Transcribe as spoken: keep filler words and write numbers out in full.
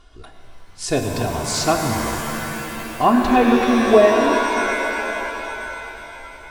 said Adela suddenly. "Aren't I looking well?"